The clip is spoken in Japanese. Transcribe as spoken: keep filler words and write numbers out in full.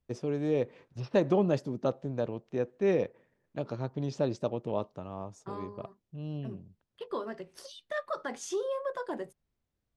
で、それで、実際どんな人歌ってんだろうってやって、なんか確認したりしたことはあったな、そういえば。ああ。うでもん。結構なんか聞いたこと、なんか シーエム とかで